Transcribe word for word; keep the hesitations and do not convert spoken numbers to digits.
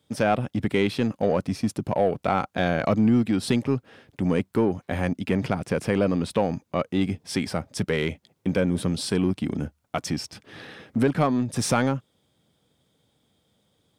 koncerter i bagagen over de sidste par år, der er, og den nyudgivet single, Du må ikke gå, er han igen klar til at tage landet med storm og ikke se sig tilbage, endda nu som selvudgivende artist. Velkommen til sanger